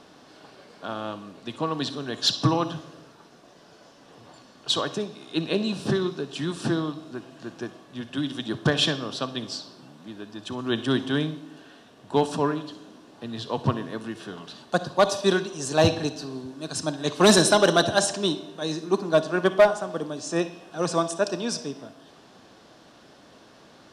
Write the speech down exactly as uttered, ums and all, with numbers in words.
Um, the economy is going to explode. So I think in any field that you feel that, that, that you do it with your passion or something that, that you want to enjoy doing, go for it, and it's open in every field. But what field is likely to make us money? Like, for instance, somebody might ask me, by looking at the paper, somebody might say, I also want to start a newspaper.